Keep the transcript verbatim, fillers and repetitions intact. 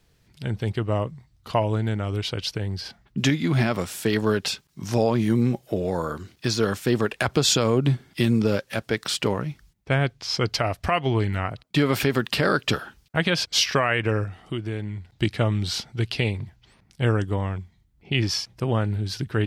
and think about calling and other such things. Do you have a favorite volume, or is there a favorite episode in the epic story? That's a tough. Probably not. Do you have a favorite character? I guess Strider, who then becomes the king, Aragorn. He's the one who's the great